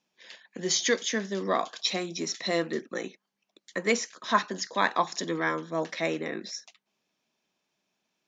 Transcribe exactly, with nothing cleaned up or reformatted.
and the structure of the rock changes permanently. And this happens quite often around volcanoes.